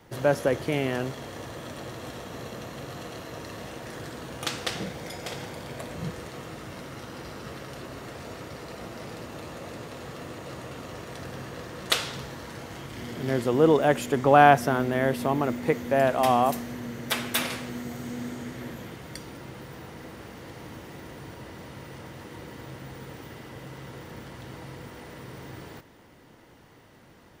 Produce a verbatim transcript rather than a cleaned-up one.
as best I can. And there's a little extra glass on there, so I'm going to pick that off.